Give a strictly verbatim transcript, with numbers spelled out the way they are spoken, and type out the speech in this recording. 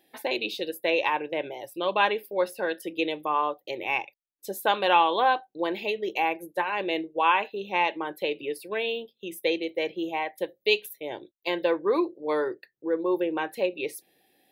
Mercedes should have stayed out of that mess. Nobody forced her to get involved and act. To sum it all up, when Haley asked Diamond why he had Montavious' ring, he stated that he had to fix him. And the root work, removing Montavious'